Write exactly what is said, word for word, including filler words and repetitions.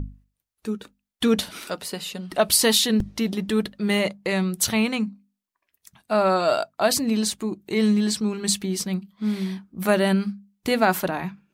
Dut. Dut. Obsession. Obsession, diddly dut, med øhm, træning. Og også en lille, spu- en lille smule med spisning. Mm. Hvordan det var for dig?